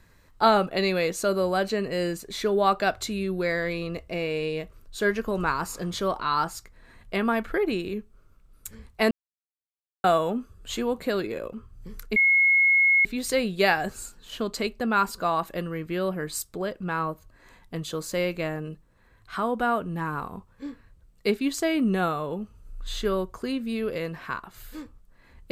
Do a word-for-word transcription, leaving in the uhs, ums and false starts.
Um, anyway, so the legend is she'll walk up to you wearing a surgical mask and she'll ask, "Am I pretty?" And no, she will kill you. If you say yes, she'll take the mask off and reveal her split mouth, and she'll say again, "How about now?" If you say no, she'll cleave you in half.